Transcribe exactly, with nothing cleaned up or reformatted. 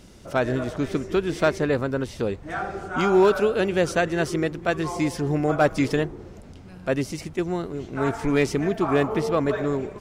fazendo um discurso sobre todos os fatos relevantes da nossa história. E o outro é o aniversário de nascimento do Padre Cícero Romão Batista, né? Padre Cícero que teve uma, uma influência muito grande, principalmente no